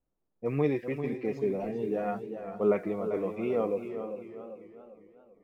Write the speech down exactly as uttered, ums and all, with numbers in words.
Es muy difícil que se dañe ya por la climatología o los